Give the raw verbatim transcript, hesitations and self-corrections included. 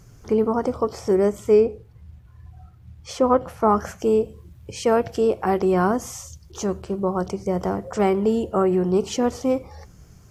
के लिए बहुत ही खूबसूरत से शॉर्ट फ्रॉक्स के शर्ट के आइडियाज़ जो कि बहुत ही ज़्यादा ट्रेंडी और यूनिक शर्ट्स हैं।